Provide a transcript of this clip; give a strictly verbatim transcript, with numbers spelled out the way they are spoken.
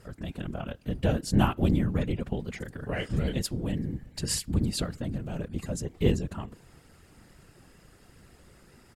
start thinking about it. It does not when you're ready to pull the trigger. Right, right. It's when, just when you start thinking about it, because it is a conversation.